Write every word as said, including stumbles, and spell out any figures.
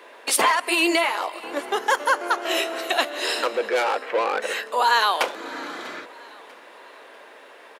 He's happy now. I'm the Godfather. Wow.